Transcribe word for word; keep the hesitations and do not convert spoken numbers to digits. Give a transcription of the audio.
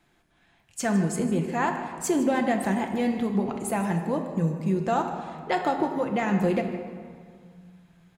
Trong một diễn biến khác, trưởng đoàn đàm phán hạt nhân thuộc Bộ Ngoại giao Hàn Quốc Noh Kyu-tok đã có cuộc hội đàm với đặc